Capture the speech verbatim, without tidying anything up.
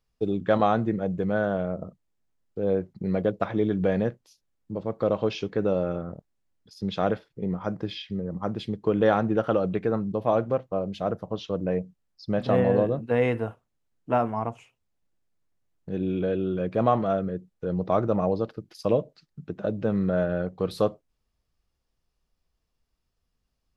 الجامعة عندي مقدماه في مجال تحليل البيانات. بفكر اخشه كده، بس مش عارف إيه، محدش محدش من الكلية عندي دخلوا قبل كده من دفعة أكبر، فمش عارف أخش ولا إيه. سمعتش ده عن الموضوع ده؟ ده ايه ده؟ لا معرفش. ال- الجامعة م- مت- متعاقدة مع وزارة الاتصالات، بتقدم آه، كورسات